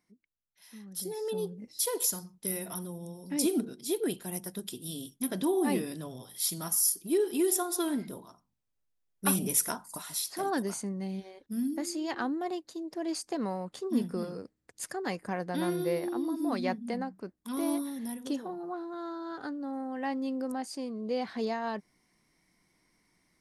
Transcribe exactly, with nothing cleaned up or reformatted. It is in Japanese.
ちそうです、なみに、そうです。千秋さんって、あの、はい。ジム、ジム行かれた時に、なんかどうはい。いうのをします有、有酸素運動がメあ、インですかこう走ったりとか。そうですね。うー私、あん。んまり筋トレしても筋うん、うん。肉つかない体うなんで、あんまーん、もうやっうん、うん、てなくって、うん。ああ、なるほど。基本は、あの、ランニングマシンで速